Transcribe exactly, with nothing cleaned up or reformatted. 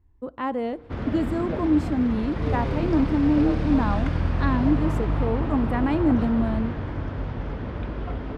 आरो गोजौ कमिसननि दाथाय मोनखांनायनि उनाव आं गोसोखौ रंजानाय मोनदोंमोन।